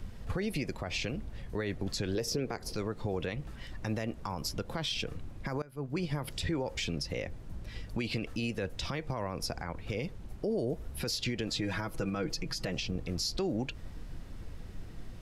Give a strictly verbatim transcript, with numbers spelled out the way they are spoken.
preview the question, we're able to listen back to the recording and then answer the question. However, we have two options here. We can either type our answer out here, or for students who have the Mote extension installed,